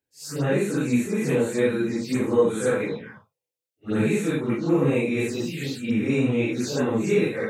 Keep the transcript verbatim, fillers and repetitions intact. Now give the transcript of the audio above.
На лицах действительно следует идти в ногу со временем. Но если культурные и эстетические веяния и в самом деле как